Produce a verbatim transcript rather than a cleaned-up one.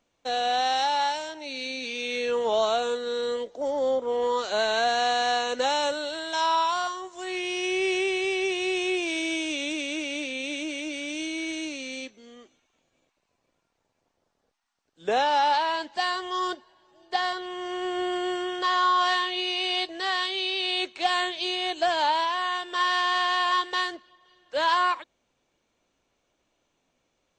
والقرآن العظيم لا تمدن عينيك إلى ما متعنا